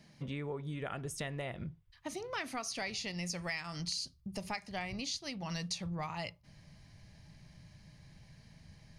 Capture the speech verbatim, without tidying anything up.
you or you to understand them? I think my frustration is around the fact that I initially wanted to write